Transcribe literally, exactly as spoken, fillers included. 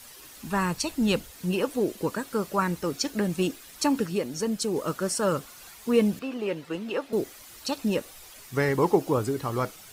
và trách nhiệm, nghĩa vụ của các cơ quan, tổ chức, đơn vị trong thực hiện dân chủ ở cơ sở, quyền đi liền với nghĩa vụ, trách nhiệm. Về bố cục của dự thảo luật,